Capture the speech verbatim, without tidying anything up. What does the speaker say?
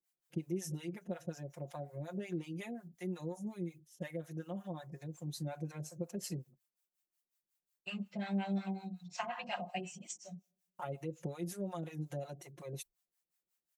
que desliga para fazer a propaganda e liga de novo e segue a vida normal, entendeu? Como se nada tivesse acontecido. Então ela não sabe que ela faz isso? Aí depois o marido dela, tipo, eles